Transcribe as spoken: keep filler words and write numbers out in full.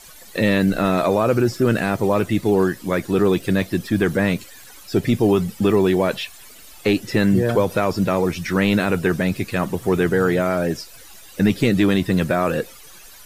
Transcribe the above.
And uh, a lot of it is through an app. A lot of people are like literally connected to their bank. So people would literally watch eight, ten, yeah. twelve thousand dollars drain out of their bank account before their very eyes, and they can't do anything about it.